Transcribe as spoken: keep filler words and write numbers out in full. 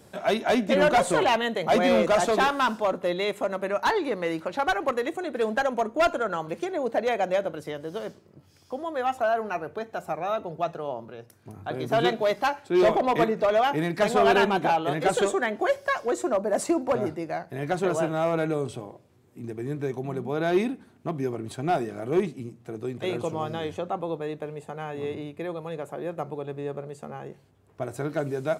Ahí, ahí tiene pero un caso, no solamente encuesta, ahí tiene un caso llaman que... por teléfono, pero alguien me dijo, llamaron por teléfono y preguntaron por cuatro nombres. ¿Quién le gustaría de candidato a presidente? Entonces, ¿cómo me vas a dar una respuesta cerrada con cuatro hombres? Bueno, al que se habla encuesta, yo, yo como politóloga en el caso tengo ganas de matarlo. En el caso, ¿eso es una encuesta o es una operación política? En el caso pero de la bueno. senadora Alonso, independiente de cómo le podrá ir, no pidió permiso a nadie, agarró y, y trató de integrar. Sí, como no, yo tampoco pedí permiso a nadie, bueno. y creo que Mónica Xavier tampoco le pidió permiso a nadie. Para ser candidata